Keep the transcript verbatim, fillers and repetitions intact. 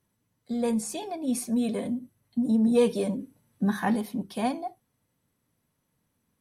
Llan sin n yismilen n yimyagen mxalafen kan.